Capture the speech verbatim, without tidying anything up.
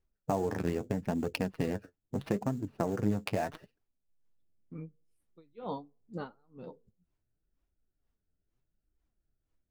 Aburrido pensando qué hacer. ¿Usted cuando está aburrido qué hace? Mm, Pues yo, nada, me,